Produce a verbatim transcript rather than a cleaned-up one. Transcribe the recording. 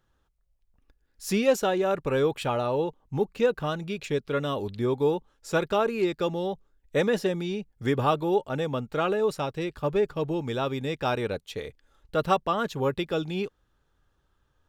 CSIR પ્રયોગશાળાઓ મુખ્ય ખાનગી ક્ષેત્રના ઉદ્યોગો, સરકારી એકમો, એમએસએમઈ વિભાગો અને મંત્રાલયો સાથે ખભેખભો મિલાવીને કાર્યરત છે તથા પાંચ વર્ટિકલની